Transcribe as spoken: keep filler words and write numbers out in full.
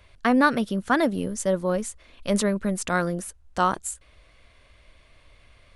"I'm not making fun of you," said a voice, answering Prince Darling's thoughts.